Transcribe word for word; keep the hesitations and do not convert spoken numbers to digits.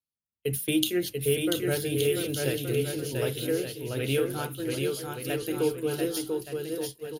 It features it paper presentation sessions, lectures, video conferences, technical quizzes,